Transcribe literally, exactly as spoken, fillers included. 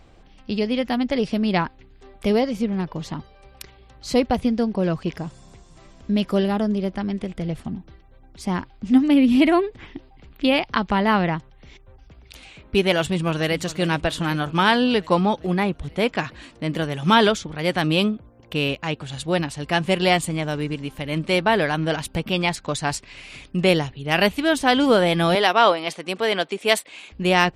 Y yo directamente le dije, mira, te voy a decir una cosa. Soy paciente oncológica. Me colgaron directamente el teléfono. O sea, no me dieron pie a palabra. Pide los mismos derechos que una persona normal, como una hipoteca. Dentro de lo malo, subraya también que hay cosas buenas. El cáncer le ha enseñado a vivir diferente, valorando las pequeñas cosas de la vida. Recibe un saludo de Noel Abao en este tiempo de noticias de